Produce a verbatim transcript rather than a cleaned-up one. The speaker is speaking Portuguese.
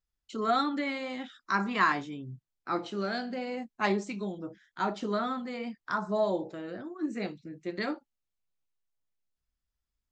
Outlander, A Viagem. Outlander, aí o segundo. Outlander, A Volta. É um exemplo, entendeu?